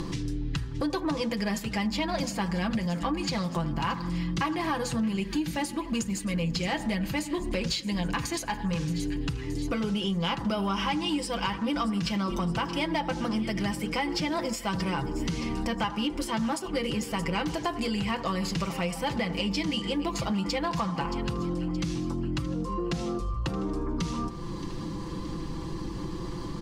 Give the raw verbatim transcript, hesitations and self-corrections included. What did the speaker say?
Untuk mengintegrasikan channel Instagram dengan omnichannel kontak, Anda harus memiliki Facebook Business Manager dan Facebook Page dengan akses admin. Perlu diingat bahwa hanya user admin omnichannel kontak yang dapat mengintegrasikan channel Instagram. Tetapi pesan masuk dari Instagram tetap dilihat oleh supervisor dan agent di inbox omnichannel kontak.